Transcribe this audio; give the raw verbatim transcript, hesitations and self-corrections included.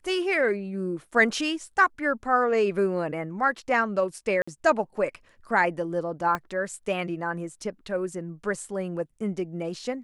See here, you Frenchie, stop your parlez-vous and march down those stairs double quick, cried the little doctor, standing on his tiptoes and bristling with indignation.